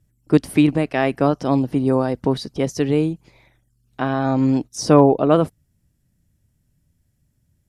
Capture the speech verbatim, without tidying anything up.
good feedback I got on the video I posted yesterday. Um, so a lot of